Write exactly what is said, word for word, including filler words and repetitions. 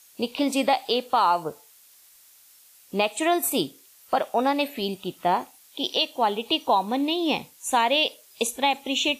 निखिल जी दा ये भाव नैचुरल सी, पर उन्होंने फील किया कि ये क्वालिटी कॉमन नहीं है, सारे इस तरह एप्रीशिएट